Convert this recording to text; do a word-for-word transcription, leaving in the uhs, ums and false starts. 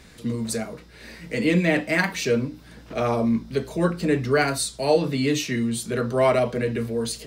moves out. And in that action, um, the court can address all of the issues that are brought up in a divorce case.